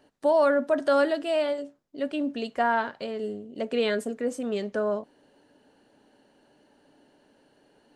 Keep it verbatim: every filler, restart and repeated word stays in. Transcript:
por, por todo lo que, lo que implica el, la crianza, el crecimiento